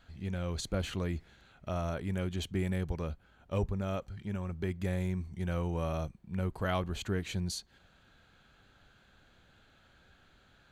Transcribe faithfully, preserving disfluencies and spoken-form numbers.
you know, especially, uh, you know, just being able to open up, you know, in a big game, you know, uh, no crowd restrictions.